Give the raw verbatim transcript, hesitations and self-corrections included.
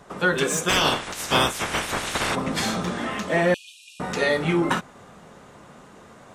thirteen. It's still expensive. And, and you...